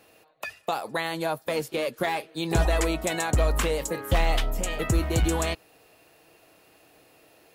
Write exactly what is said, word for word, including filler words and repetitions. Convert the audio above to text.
Fuck round your face, get cracked. You know that we cannot go tit for tat. If we did, you ain't